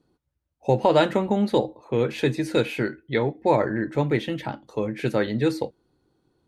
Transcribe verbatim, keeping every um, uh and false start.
火炮的安装工作和射击测试由布尔日装备生产和制造研究所